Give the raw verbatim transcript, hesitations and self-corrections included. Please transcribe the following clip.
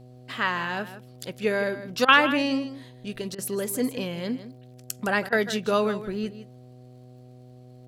have, if you're driving, you can just listen in, but I encourage you to go and read